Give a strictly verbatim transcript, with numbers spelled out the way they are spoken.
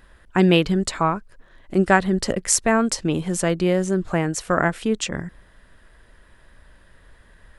I made him talk and got him to expound to me his ideas and plans for our future.